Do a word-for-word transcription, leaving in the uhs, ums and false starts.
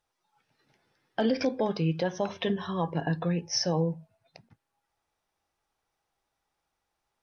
A little body doth often harbour a great soul.